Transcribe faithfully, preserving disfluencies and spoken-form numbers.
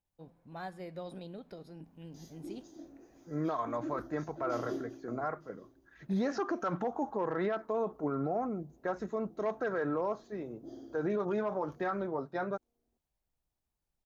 más de dos minutos en, en, en sí. No, no fue tiempo para reflexionar, pero... Y eso que tampoco corría todo pulmón, casi fue un trote veloz y te digo, iba volteando y volteando.